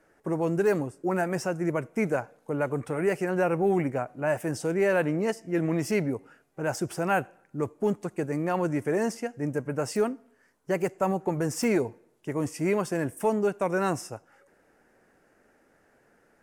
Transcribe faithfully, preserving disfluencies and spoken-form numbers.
Propondremos una mesa tripartita con la Contraloría General de la República, la Defensoría de la Niñez y el municipio para subsanar los puntos que tengamos diferencia de interpretación, ya que estamos convencidos que coincidimos en el fondo de esta ordenanza,